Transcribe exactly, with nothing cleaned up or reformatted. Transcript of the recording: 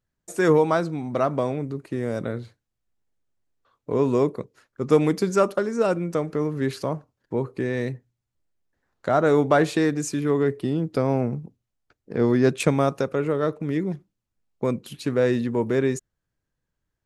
Terror mais brabão do que era. Ô, louco. Eu tô muito desatualizado, então, pelo visto, ó. Porque, cara, eu baixei desse jogo aqui, então eu ia te chamar até pra jogar comigo quando tu tiver aí de bobeira.